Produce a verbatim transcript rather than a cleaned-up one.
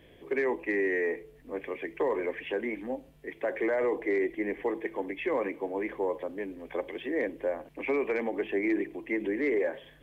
Creo que nuestro sector, el oficialismo, está claro que tiene fuertes convicciones, como dijo también nuestra presidenta. Nosotros tenemos que seguir discutiendo ideas,